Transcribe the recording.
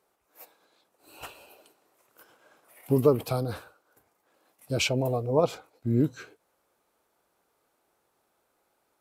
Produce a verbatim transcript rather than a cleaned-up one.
Burada bir tane yaşam alanı var. Büyük.